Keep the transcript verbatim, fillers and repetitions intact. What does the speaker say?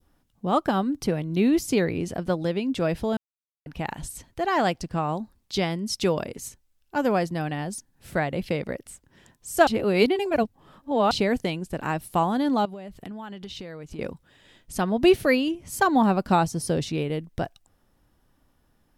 Welcome to a new series of the Living Joyful podcast that I like to call Jen's Joys, otherwise known as Friday Favorites. So, I'll share things that I've fallen in love with and wanted to share with you. Some will be free, some will have a cost associated, but